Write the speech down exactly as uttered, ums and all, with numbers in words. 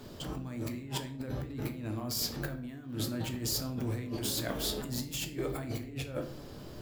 uma igreja ainda peregrina. Nós caminhamos na direção do reino dos céus. Existe a igreja